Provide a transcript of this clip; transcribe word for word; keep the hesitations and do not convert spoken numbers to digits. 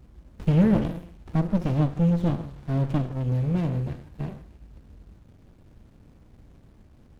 别人他不仅要工作，还要照顾年迈的奶奶。